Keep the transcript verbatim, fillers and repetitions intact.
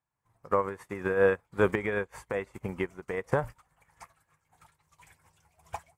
but obviously the, the bigger space you can give, the better.